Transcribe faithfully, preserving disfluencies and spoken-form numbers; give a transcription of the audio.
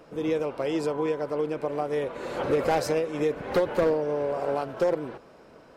Diria del país avui a Catalunya parlar de, de caça i de tot l'entorn